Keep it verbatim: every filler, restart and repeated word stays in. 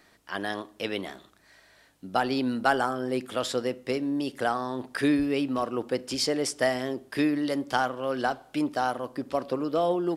Anan ebenan. Balim balan les cloches de Pemiclan, que e morlo petit Celestin, que l'entarro la pintarro, que porto l'udolu,